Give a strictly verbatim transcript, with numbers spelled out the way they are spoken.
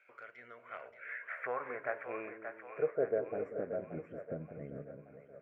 Kardynał Hał w formie takiej trochę dla Państwa bardziej przystępnej.